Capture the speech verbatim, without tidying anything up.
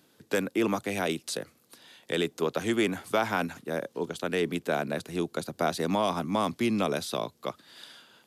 Sitten ilmakehä itse. Eli tuota hyvin vähän ja oikeastaan ei mitään näistä hiukkaista pääsee maahan, maan pinnalle saakka.